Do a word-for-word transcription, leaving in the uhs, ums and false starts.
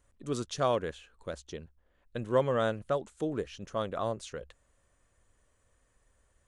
It was a childish question, and Romoran felt foolish in trying to answer it.